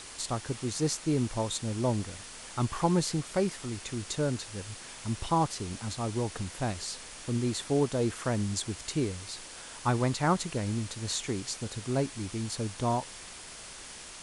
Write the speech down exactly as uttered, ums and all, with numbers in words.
I could resist the impulse no longer, and promising faithfully to return to them, and parting, as I will confess, from these four-day friends with tears, I went out again into the streets that had lately been so dark